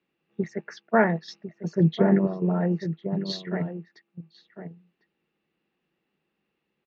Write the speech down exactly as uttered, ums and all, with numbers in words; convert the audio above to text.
is expressed as a generalized constraint.